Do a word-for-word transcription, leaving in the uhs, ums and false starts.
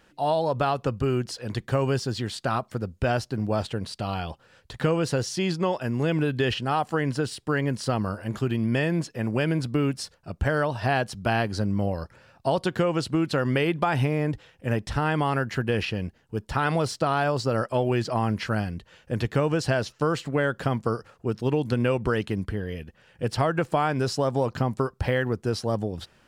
all about the boots, and Tecovas is your stop for the best in Western style. Tecovas has seasonal and limited edition offerings this spring and summer, including men's and women's boots, apparel, hats, bags, and more. All Tecovas boots are made by hand in a time-honored tradition with timeless styles that are always on trend. And Tecovas has first wear comfort with little to no break-in period. It's hard to find this level of comfort paired with this level of